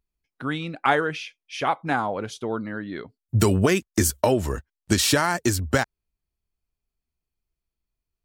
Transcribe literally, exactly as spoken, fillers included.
Green Irish. Shop now at a store near you. The wait is over. The Chi is back.